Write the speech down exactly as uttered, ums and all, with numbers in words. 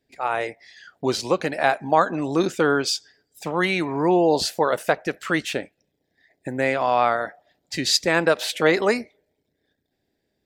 I was looking at Martin Luther's three rules for effective preaching. And they are to stand up straightly,